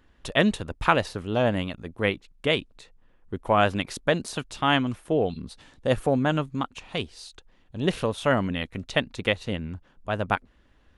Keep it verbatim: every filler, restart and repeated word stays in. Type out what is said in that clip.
To enter the Palace of Learning at the Great Gate requires an expense of time and forms, therefore men of much haste and little ceremony are content to get in by the back.